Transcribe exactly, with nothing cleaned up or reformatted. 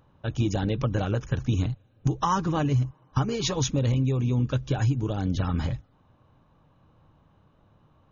किए जाने पर दलालत करती हैं। वो आग वाले हैं, हमेशा उसमें रहेंगे और ये उनका क्या ही बुरा अंजाम है।